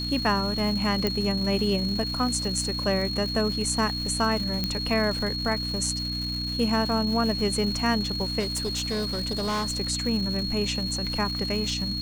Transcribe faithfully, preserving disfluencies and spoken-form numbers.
He bowed and handed the young lady in, but Constance declared that though he sat beside her and took care of her at breakfast, he had on one of his intangible fits which drove her to the last extreme of impatience and captivation.